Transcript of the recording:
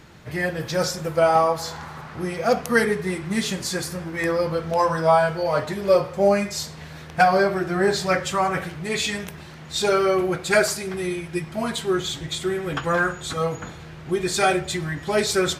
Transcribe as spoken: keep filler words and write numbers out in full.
Again, adjusted the valves. We upgraded the ignition system to be a little bit more reliable. I do love points. However, there is electronic ignition. So with testing, the, the points were extremely burnt. So we decided to replace those